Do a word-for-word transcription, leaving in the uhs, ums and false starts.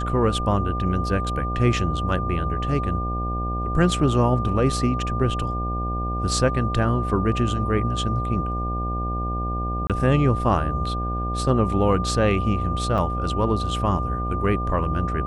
corresponded to men's expectations might be undertaken, the prince resolved to lay siege to Bristol, the second town for riches and greatness in the kingdom. Nathaniel Fiennes, son of Lord Say he himself, as well as his father, a great parliamentary